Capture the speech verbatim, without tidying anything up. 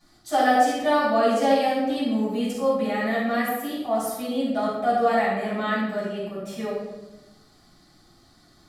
चलचित्र वैजयन्ती मुभिजको ब्यानरमा सी अश्विनी दत्तद्वारा निर्माण गरिएको थियो।